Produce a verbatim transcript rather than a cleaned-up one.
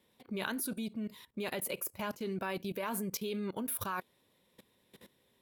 mir anzubieten, mir als Expertin bei diversen Themen und Fragen